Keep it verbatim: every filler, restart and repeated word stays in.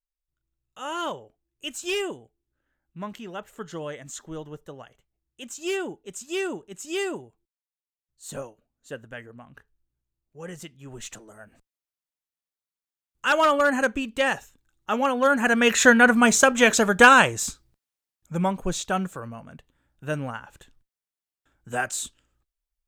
Oh, it's you! Monkey leapt for joy and squealed with delight. It's you! It's you! It's you! So, said the beggar monk, what is it you wish to learn? I want to learn how to beat death. I want to learn how to make sure none of my subjects ever dies. The monk was stunned for a moment, then laughed. That's,